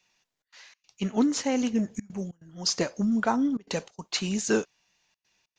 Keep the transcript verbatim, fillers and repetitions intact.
In unzähligen Übungen muss der Umgang mit der Prothese